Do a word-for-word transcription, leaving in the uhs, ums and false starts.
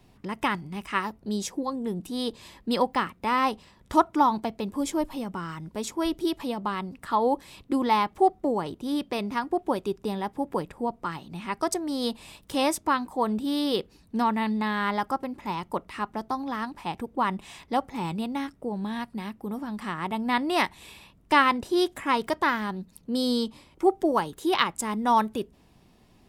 ละกันนะคะมีช่วงหนึ่งที่มีโอกาสได้ทดลองไปเป็นผู้ช่วยพยาบาลไปช่วยพี่พยาบาลเขาดูแลผู้ป่วยที่เป็นทั้งผู้ป่วยติดเตียงและผู้ป่วยทั่วไปนะคะก็จะมีเคสบางคนที่นอนนานๆแล้วก็เป็นแผลกดทับแล้วต้องล้างแผลทุกวันแล้วแผลเนี่ยน่ากลัวมากนะคุณผู้ฟังขาดังนั้นเนี่ยการที่ใครก็ตามมีผู้ป่วยที่อาจจะนอนติด